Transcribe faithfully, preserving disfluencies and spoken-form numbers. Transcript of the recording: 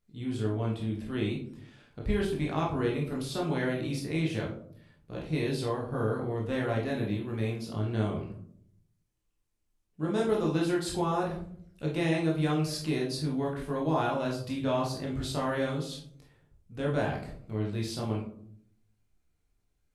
user one two three, appears to be operating from somewhere in East Asia, but his or her or their identity remains unknown. Remember the Lizard Squad? A gang of young skids who worked for a while as DDoS impresarios? They're back, or at least someone